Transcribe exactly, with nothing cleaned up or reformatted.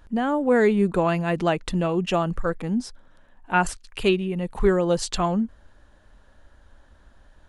"Now where are you going, I'd like to know, John Perkins?" asked Katy in a querulous tone.